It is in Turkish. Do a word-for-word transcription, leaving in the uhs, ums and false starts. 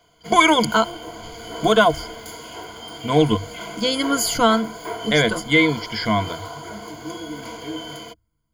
Buyurun. A- Model. Ne oldu? Yayınımız şu an uçtu. Evet, yayın uçtu şu anda.